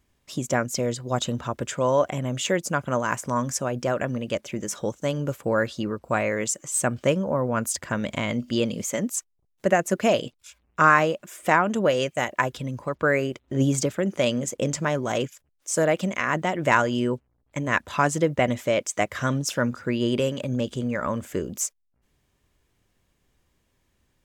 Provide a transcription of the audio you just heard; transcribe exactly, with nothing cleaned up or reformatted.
He's downstairs watching Paw Patrol, and I'm sure it's not going to last long, so I doubt I'm going to get through this whole thing before he requires something or wants to come and be a nuisance. But that's okay. I found a way that I can incorporate these different things into my life so that I can add that value and that positive benefit that comes from creating and making your own foods.